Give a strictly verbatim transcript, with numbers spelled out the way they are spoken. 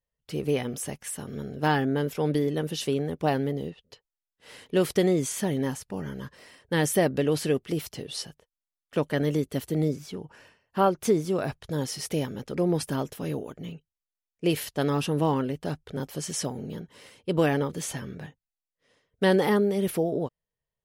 till V M sex, men värmen från bilen försvinner på en minut. Luften isar i näsborrarna när Sebbe låser upp lifthuset. Klockan är lite efter nio. Halv tio öppnar systemet och då måste allt vara i ordning. Liftarna har som vanligt öppnat för säsongen i början av december. Men än är det få år.